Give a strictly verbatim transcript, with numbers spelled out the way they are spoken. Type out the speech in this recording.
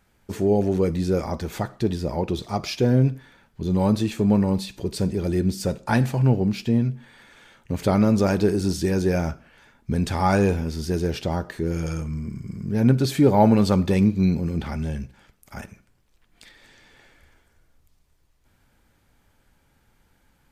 vor, wo wir diese Artefakte, diese Autos abstellen, wo sie neunzig, fünfundneunzig Prozent ihrer Lebenszeit einfach nur rumstehen. Und auf der anderen Seite ist es sehr, sehr mental, es ist sehr, sehr stark, äh, ja, nimmt es viel Raum in unserem Denken und, und Handeln ein.